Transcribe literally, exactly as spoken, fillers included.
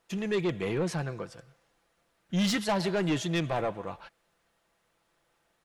주님에게 매여 사는 거잖아요. 이십사 시간 예수님 바라보라.